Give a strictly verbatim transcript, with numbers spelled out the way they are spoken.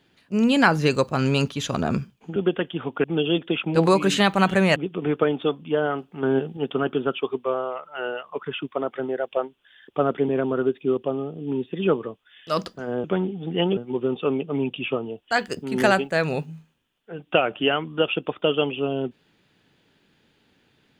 Nie nazwie go pan miękkiszonem. Lubię takich określeń. Jeżeli ktoś mówi... To były określenia pana premiera. Wie, wie pani co, ja mnie to najpierw zaczął chyba, e, określił pana premiera, pan, pana premiera Morawieckiego, pan minister Ziobro. No to... e, pani, ja nie mówiąc o, o miękkiszonie. Tak, kilka lat Więc, temu. E, tak, ja zawsze powtarzam, że